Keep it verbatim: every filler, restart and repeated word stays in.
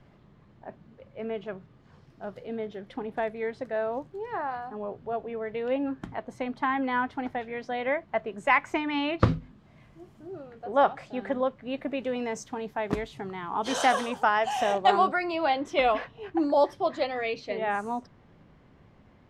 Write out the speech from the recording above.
a image of of image of twenty-five years ago. Yeah. And what, what we were doing at the same time now, twenty-five years later, at the exact same age. Ooh, that's look, awesome. you could look. You could be doing this twenty-five years from now. I'll be seventy-five, so. Um, and we'll bring you in too. Multiple generations. Yeah, multiple.